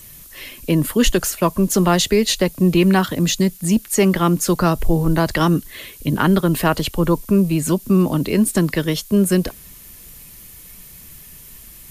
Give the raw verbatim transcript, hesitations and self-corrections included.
In Frühstücksflocken zum Beispiel steckten demnach im Schnitt siebzehn Gramm Zucker pro hundert Gramm. In anderen Fertigprodukten wie Suppen und Instantgerichten sind